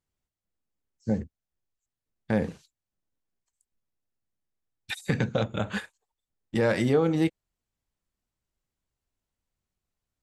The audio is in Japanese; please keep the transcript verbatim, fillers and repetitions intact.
はい。はい。いや、異様にでき、